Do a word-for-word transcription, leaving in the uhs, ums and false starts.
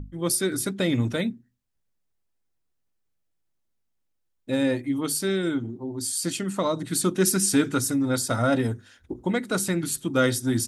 E você, você tem, não tem? É, e você, você tinha me falado que o seu T C C está sendo nessa área. Como é que está sendo estudar isso daí?